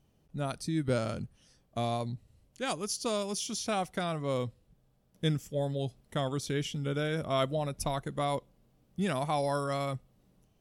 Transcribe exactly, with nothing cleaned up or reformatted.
Not too bad. Um, yeah, let's uh, let's just have kind of a informal conversation today. I want to talk about, you know, how our uh,